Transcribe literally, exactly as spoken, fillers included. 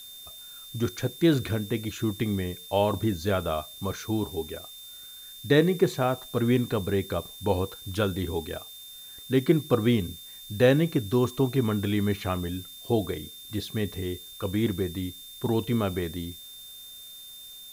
جو چھتیس گھنٹے کی شوٹنگ میں اور بھی زیادہ مشہور ہو گیا۔ ڈینی کے ساتھ پروین کا بریک اپ بہت جلدی ہو گیا، لیکن پروین ڈینی کے دوستوں کی منڈلی میں شامل ہو گئی، جس میں تھے کبیر بیدی، پروتیما بیدی،